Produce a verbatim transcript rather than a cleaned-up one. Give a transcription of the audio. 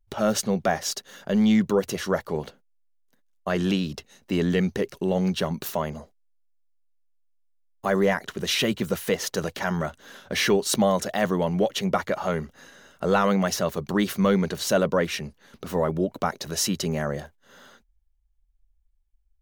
personal best, a new British record. I lead the Olympic long jump final. I react with a shake of the fist to the camera, a short smile to everyone watching back at home, allowing myself a brief moment of celebration before I walk back to the seating area.